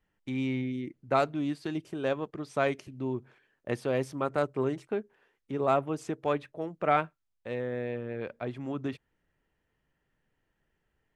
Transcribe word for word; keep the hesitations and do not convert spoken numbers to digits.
E dado isso, ele te leva para o site do S O S Mata Atlântica e lá você pode comprar eh, as mudas